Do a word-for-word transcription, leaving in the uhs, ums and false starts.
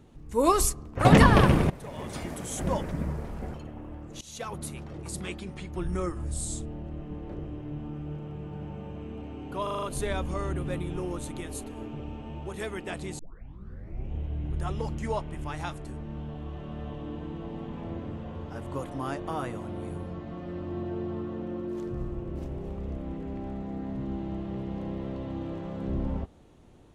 Fus, Roda! To ask you to stop. Shouting is making people nervous. Can't say I've heard of any laws against it. Whatever that is. But I'll lock you up if I have to. I've got my eye on you.